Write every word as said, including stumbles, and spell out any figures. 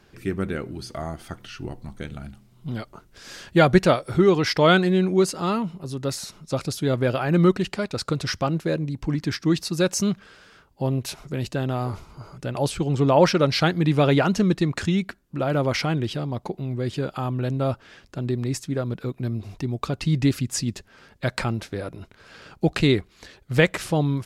Geber der U S A faktisch überhaupt noch Geld leihen. Ja. ja, bitter. Höhere Steuern in den U S A, also das, sagtest du ja, wäre eine Möglichkeit. Das könnte spannend werden, die politisch durchzusetzen. Und wenn ich deiner, deinen Ausführungen so lausche, dann scheint mir die Variante mit dem Krieg leider wahrscheinlicher. Mal gucken, welche armen Länder dann demnächst wieder mit irgendeinem Demokratiedefizit erkannt werden. Okay, weg vom